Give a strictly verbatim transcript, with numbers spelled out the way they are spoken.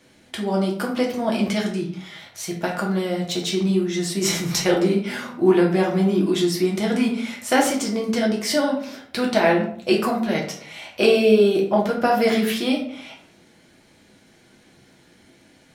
Tout en est complètement interdit. C'est pas comme la Tchétchénie où je suis interdit ou la Birmanie où je suis interdit. Ça, c'est une interdiction totale et complète. Et on peut pas vérifier.